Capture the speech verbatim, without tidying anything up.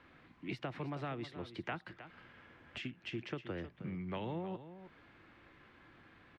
istá forma závislosti, tak? Či, či čo to je? No,